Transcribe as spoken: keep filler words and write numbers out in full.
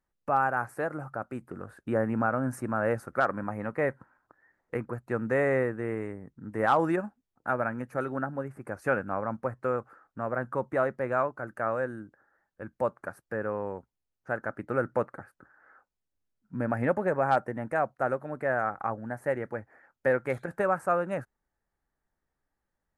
para hacer los capítulos y animaron encima de eso. Claro, me imagino que en cuestión de, de, de audio habrán hecho algunas modificaciones, no habrán puesto, no habrán copiado y pegado, calcado el, el podcast, pero, o sea, el capítulo del podcast. Me imagino porque vas a, tenían que adaptarlo como que a, a una serie, pues, pero que esto esté basado en eso.